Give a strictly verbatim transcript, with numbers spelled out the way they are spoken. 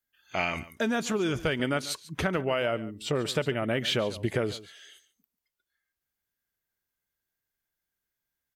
Um, and that's really the thing. And that's kind of why I'm sort of stepping on eggshells, because